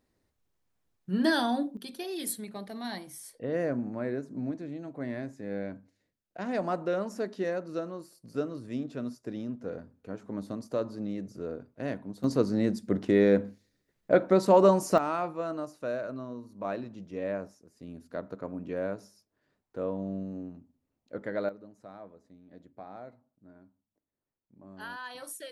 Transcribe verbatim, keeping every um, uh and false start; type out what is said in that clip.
Não, o que que é isso? Me conta mais. É, mas muita gente não conhece. É... Ah, é uma dança que é dos anos, dos anos vinte, anos trinta, que eu acho que começou nos Estados Unidos. É, é, começou nos Estados Unidos, porque é o que o pessoal dançava nas fe... nos bailes de jazz, assim, os caras tocavam jazz. Então, é o que a galera dançava, assim, é de par, né? Mas, Ah, eu sei